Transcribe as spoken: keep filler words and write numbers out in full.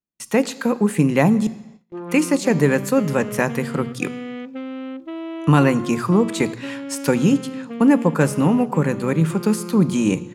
Містечка у Фінляндії тисяча дев'ятсот двадцятих років. Маленький хлопчик стоїть у непоказному коридорі фотостудії,